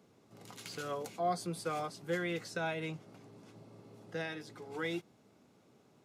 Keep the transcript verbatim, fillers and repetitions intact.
So awesome sauce, very exciting. That is great.